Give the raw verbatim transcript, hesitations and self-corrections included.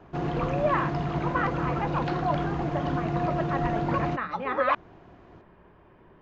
เนี่ยเขามาสายแค่สองชั่วโมงครึ่งมึงจะทำไมเขาประชันอะไรกันนักหนาเนี่ยฮะ